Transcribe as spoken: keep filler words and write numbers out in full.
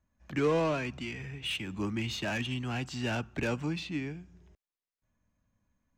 Brother, chegou mensagem no WhatsApp pra você.